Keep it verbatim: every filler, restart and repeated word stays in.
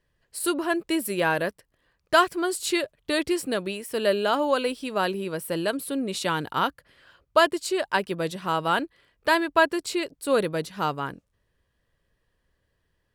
صُبحن تہِ زیارت تَتھ منٛز چھِ ٹٲٹھِس نبی صلی اللہ علیہ وآلہ وسلم سُنٛد نِشان اکھ پتہٕ چھِ اکہِ بجہِ ہاوان تمہِ پتہٕ چھِ ژورِ بجہِ ہاوان۔